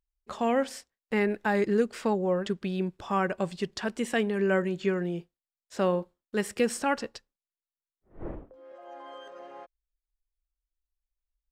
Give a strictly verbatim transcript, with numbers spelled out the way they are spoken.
course, and I look forward to being part of your Chat Designer learning journey. So let's get started.